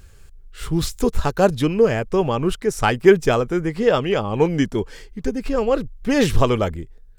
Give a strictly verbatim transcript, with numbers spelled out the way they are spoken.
সুস্থ থাকার জন্য এত মানুষকে সাইকেল চালাতে দেখে আমি আনন্দিত। এটা দেখে আমার বেশ ভালো লাগে।